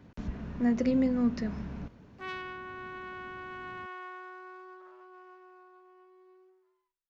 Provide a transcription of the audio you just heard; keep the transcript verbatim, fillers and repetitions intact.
на три минуты